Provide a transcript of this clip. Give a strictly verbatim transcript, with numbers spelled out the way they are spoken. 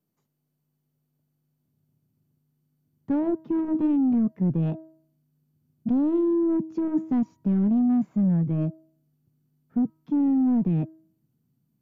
東京電力で原因を調査しておりますので、復旧まで